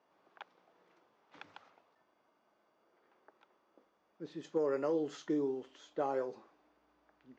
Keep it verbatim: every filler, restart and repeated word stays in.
This is for an old school style